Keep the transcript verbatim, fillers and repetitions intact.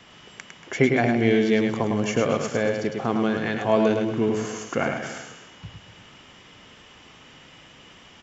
Trick Eye Museum, Commercial Affairs Department and Holland Grove Drive.